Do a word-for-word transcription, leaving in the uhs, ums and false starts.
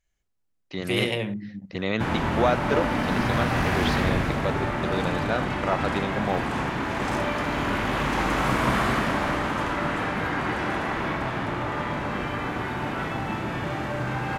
Tiene, Bien. tiene veinticuatro, si no estoy mal. Rush tiene veinticuatro títulos de Grand Slam. Rafa tiene como